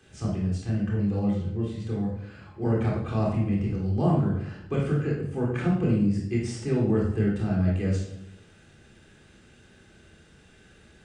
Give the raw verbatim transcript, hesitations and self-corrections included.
something that's ten and twenty dollars at the grocery store, or a cup of coffee may take a little longer. But for co- for companies, it's still worth their time, I guess,